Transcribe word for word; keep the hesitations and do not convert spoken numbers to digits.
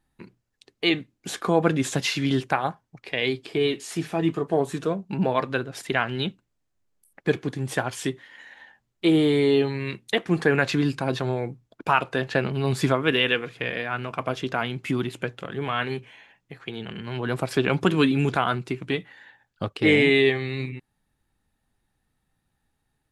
e scopre di sta civiltà, ok, che si fa di proposito mordere da sti ragni per potenziarsi. E, e appunto è una civiltà, diciamo, a parte, cioè non, non si fa vedere perché hanno capacità in più rispetto agli umani e quindi non, non vogliono farsi vedere. È un po' tipo di mutanti, capi? Ok. E,